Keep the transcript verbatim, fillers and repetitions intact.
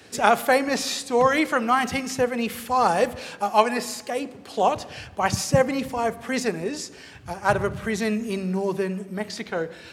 It's a famous story from nineteen seventy-five uh, of an escape plot by seventy-five prisoners uh, out of a prison in northern Mexico.